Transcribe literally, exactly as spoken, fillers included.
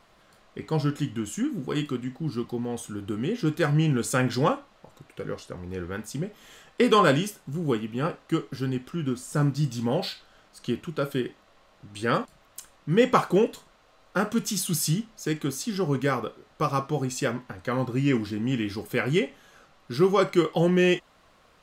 Et quand je clique dessus, vous voyez que du coup, je commence le deux mai, je termine le cinq juin, alors que tout à l'heure, je terminais le vingt-six mai. Et dans la liste, vous voyez bien que je n'ai plus de samedi, dimanche, ce qui est tout à fait bien. Mais par contre, un petit souci, c'est que si je regarde par rapport ici à un calendrier où j'ai mis les jours fériés, je vois qu'en mai,